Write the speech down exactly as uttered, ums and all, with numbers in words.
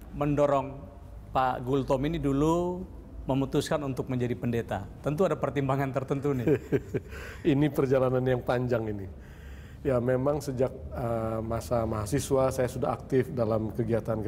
mendorong Pak Gultom ini dulu memutuskan untuk menjadi pendeta? Tentu ada pertimbangan tertentu nih. Ini perjalanan yang panjang ini. Ya memang sejak uh, masa mahasiswa saya sudah aktif dalam kegiatan